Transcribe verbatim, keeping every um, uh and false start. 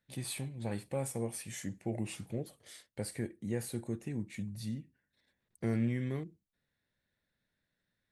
question, j'arrive pas à savoir si je suis pour ou je suis contre, parce que il y a ce côté où tu te dis, un humain,